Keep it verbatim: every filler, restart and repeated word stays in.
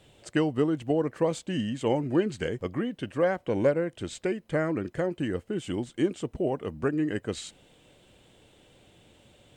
Catskill Village Board of Trustees on Wednesday agreed to draft a letter to state, town, and county officials in support of bringing a cas-